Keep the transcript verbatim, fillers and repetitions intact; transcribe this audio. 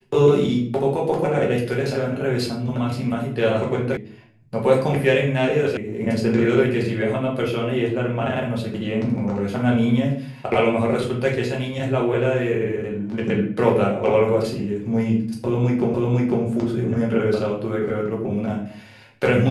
y poco a poco la, la historia se va enrevesando más y más y te das cuenta que no puedes confiar en nadie, o sea, en el sentido de que si ves a una persona y es la hermana de no sé quién o es una niña, a lo mejor resulta que esa niña es la abuela de- de- del prota o algo así. Es muy, todo muy, todo muy confuso y muy enrevesado, tuve que verlo con una... Pero es